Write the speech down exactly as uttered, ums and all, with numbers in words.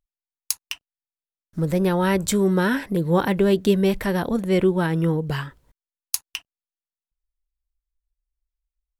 Mũthenya wa Juma nĩguo andũ aingĩ mekaga ũtheru wa nyũmba.